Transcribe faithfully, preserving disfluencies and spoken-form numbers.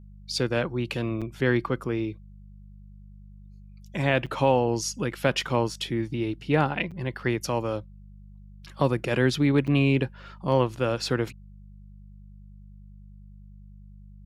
so that we can very quickly add calls, like fetch calls to the A P I, and it creates all the all the getters we would need, all of the sort of